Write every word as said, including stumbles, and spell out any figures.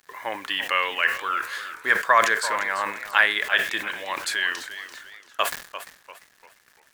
Home Depot, like we're we have projects going on. I I didn't want to